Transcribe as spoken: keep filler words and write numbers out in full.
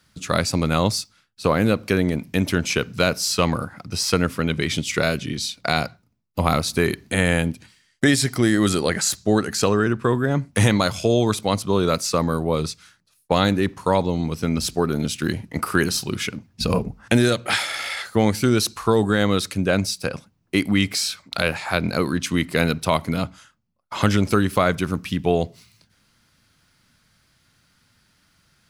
to try something else. So I ended up getting an internship that summer at the Center for Innovation Strategies at Ohio State. And basically it was like a sport accelerator program. And my whole responsibility that summer was to find a problem within the sport industry and create a solution. So I ended up going through this program. It was condensed to eight weeks. I had an outreach week. I ended up talking to one hundred thirty-five different people.